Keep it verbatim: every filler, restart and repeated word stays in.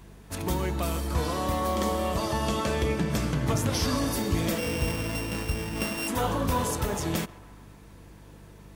Мой покой возношу тебе, слава Господи.